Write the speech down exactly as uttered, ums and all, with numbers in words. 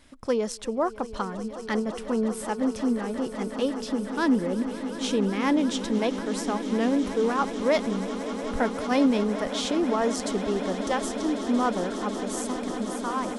nucleus to work upon, and between seventeen ninety and eighteen hundred, she managed to make herself known throughout Britain, proclaiming that she was to be the destined mother of the second Messiah.